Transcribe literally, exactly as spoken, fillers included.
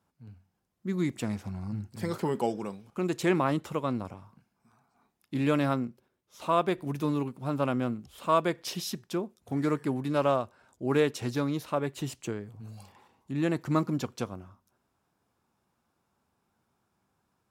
음. 미국 입장에서는. 생각해보니까 억울한 거. 그런데 제일 많이 털어간 나라. 일 년에 한 사백, 우리 돈으로 환산하면 사백칠십조? 공교롭게 우리나라 올해 재정이 사백칠십조예요. 음. 일 년에 그만큼 적자가 나.